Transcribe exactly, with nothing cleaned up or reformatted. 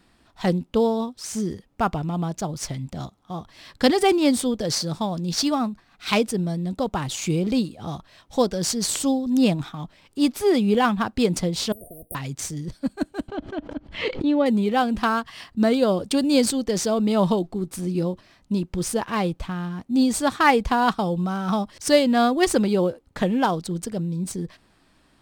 很多是爸爸妈妈造成的哦。可能在念书的时候，你希望孩子们能够把学历哦，或者是书念好，以至于让他变成生活白痴因为你让他没有就念书的时候没有后顾之忧，你不是爱他，你是害他好吗、哦、所以呢，为什么有啃老族这个名词？